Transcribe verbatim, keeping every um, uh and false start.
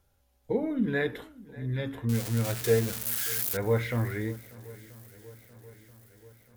Oh, une lettre, une lettre, murmura-t-elle, la voix changée.